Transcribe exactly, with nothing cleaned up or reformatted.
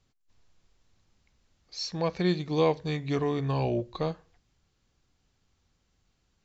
смотреть главный герой наука